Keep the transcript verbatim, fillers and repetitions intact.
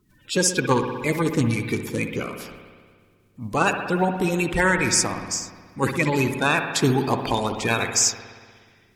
Just about everything you could think of. But there won't be any parody songs. We're going to leave that to apologetics.